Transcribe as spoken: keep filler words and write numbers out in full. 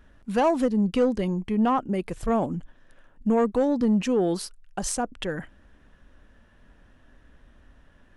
Velvet and gilding do not make a throne, nor gold and jewels a scepter.